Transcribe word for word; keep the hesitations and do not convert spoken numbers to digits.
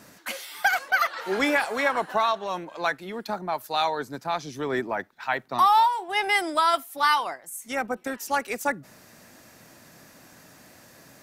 Well, we, ha we have a problem. Like, you were talking about flowers. Natasha's really, like, hyped on... All women love flowers. Yeah, but it's like... It's like...